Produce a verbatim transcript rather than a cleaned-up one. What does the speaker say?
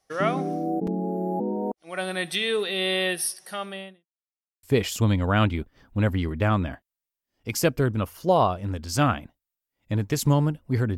zero. And what I'm going to do is come in. Fish swimming around you whenever you were down there. Except there had been a flaw in the design. And at this moment, we heard a